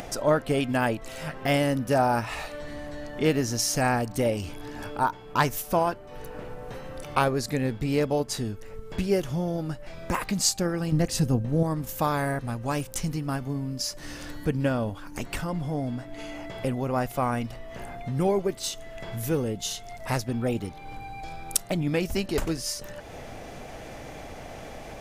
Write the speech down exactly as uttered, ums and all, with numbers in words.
It's arcade night, and uh, it is a sad day. I, I thought I was going to be able to be at home, back in Sterling, next to the warm fire, my wife tending my wounds. But no, I come home, and what do I find? Norwich Village has been raided. And you may think it was